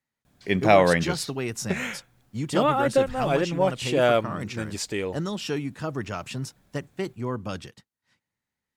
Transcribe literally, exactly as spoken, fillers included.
in it Power Rangers. Just the way it sounds. You tell no, Progressive how much you want to pay for um, car insurance, and they'll show you coverage options that fit your budget.